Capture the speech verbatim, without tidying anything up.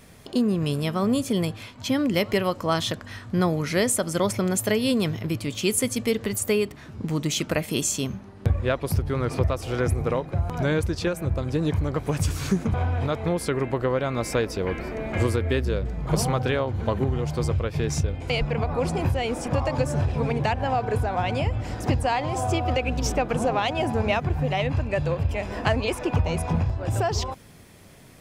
и не менее волнительный, чем для первоклашек, но уже со взрослым настроением, ведь учиться теперь предстоит будущей профессии. Я поступил на эксплуатацию железных дорог, но, если честно, там денег много платят. Наткнулся, грубо говоря, на сайте вот Вузопедия, посмотрел, погуглил, что за профессия. Я первокурсница Института гуманитарного образования, специальности педагогическое образование с двумя профилями подготовки – английский и китайский. Сашка.